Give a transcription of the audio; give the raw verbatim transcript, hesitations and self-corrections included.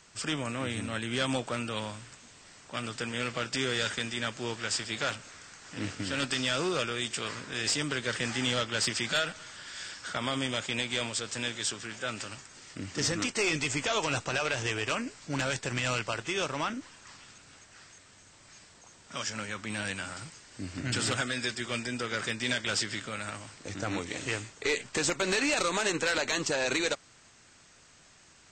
Sufrimos, ¿no? Y nos aliviamos cuando, cuando terminó el partido y Argentina pudo clasificar. Uh-huh. Yo no tenía duda, lo he dicho desde siempre, que Argentina iba a clasificar. Jamás me imaginé que íbamos a tener que sufrir tanto, ¿no? ¿Te sentiste identificado con las palabras de Verón una vez terminado el partido, Román? No, yo no voy a opinar de nada. Uh-huh. Yo solamente estoy contento que Argentina clasificó, nada más. Está muy bien. bien. Eh, ¿Te sorprendería, Román, entrar a la cancha de River